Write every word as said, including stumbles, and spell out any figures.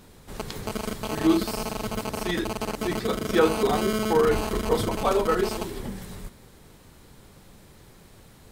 use C L Plan for a cross compiler very soon.